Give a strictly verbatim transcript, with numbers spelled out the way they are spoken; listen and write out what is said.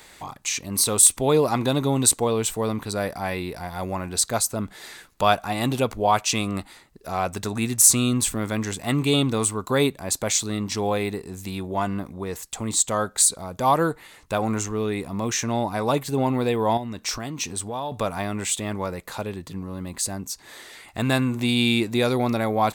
watch. And so spoil I'm going to go into spoilers for them because I, I, I want to discuss them, but I ended up watching uh, the deleted scenes from Avengers Endgame. Those were great. I especially enjoyed the one with Tony Stark's uh, daughter. That one was really emotional. I liked the one where they were all in the trench as well, but I understand why they cut it. It didn't really make sense. And then the the other one that I watched